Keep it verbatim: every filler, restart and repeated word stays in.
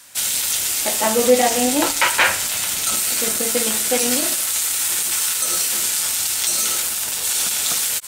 पत्ता गोभी डालेंगे, अच्छे से मिक्स करेंगे।